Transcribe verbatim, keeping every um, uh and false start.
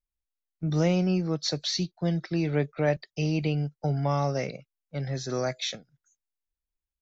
Blaney would subsequently regret aiding O'Malley in his election.